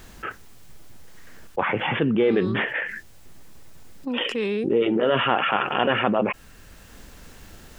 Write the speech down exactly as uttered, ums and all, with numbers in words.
وهيتحسب جامد. اوكي لان انا ح... ح... انا هبقى